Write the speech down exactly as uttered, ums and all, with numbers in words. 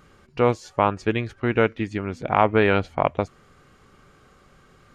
Das waren Zwillingsbrüder, die sich um das Erbe ihres Vaters